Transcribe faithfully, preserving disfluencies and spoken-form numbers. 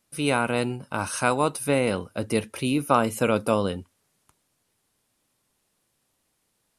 Fiaren a Chawod Fêl ydy'r prif faith yr oedolyn.